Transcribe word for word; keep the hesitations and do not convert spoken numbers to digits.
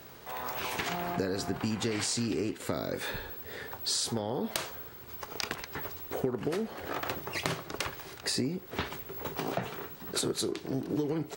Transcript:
That is the B J C eighty-five. Small, portable. See? So it's a little one.